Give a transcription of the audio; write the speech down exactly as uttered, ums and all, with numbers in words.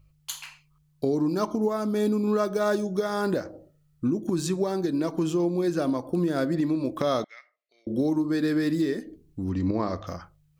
Olunaku lw'ameenunula ga Uganda lukuzibwa ng'ennaku z'omwezi amakumi abiri mu mukaaga ogw'olubereberye buli mwaka.